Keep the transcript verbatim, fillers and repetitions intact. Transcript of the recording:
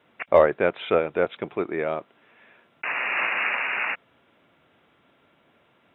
All right, that's uh, that's completely out.